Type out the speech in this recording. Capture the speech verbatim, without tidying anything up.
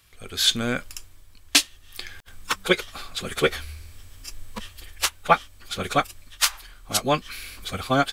Load a snare. Click, slowly click. Clap, slowly clap. Hi-hat one, slowly hi-hat.